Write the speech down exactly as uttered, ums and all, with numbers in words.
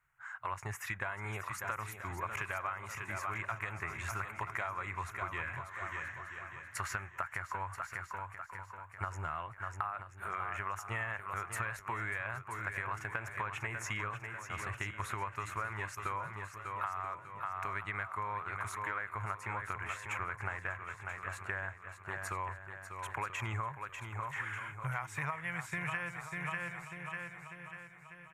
A vlastně střídání jako starostů a předávání si té svojí agendy, že se tak potkávají v hospodě, co jsem tak jako, tak jako naznal. A že vlastně, co je spojuje, tak je vlastně ten společný cíl, vlastně chtějí posouvat to svoje město a to vidím jako, jako skvělý jako hnací motor, když si člověk najde prostě něco společného. No já si hlavně myslím, že, myslím, že, myslím, že